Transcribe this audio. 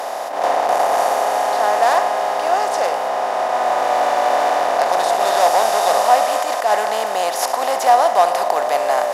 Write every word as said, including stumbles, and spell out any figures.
ছায়লা, কি হয়েছে? এখন স্কুলে যাওয়া বন্ধ করো। ভয় ভীতির কারণে মেয়ের স্কুলে যাওয়া বন্ধ করবেন না।